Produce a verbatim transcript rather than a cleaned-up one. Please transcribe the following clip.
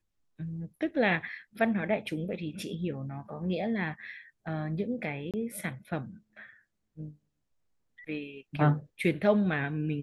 Ừm, tức là văn hóa đại chúng, vậy thì chị hiểu nó có nghĩa là ờ, những cái sản phẩm ừm, về kiểu Vâng, truyền thông mà mình